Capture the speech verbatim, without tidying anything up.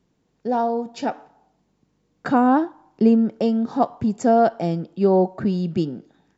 Lau Chiap Khai Lim Eng Hock Peter and Yeo Hwee Bin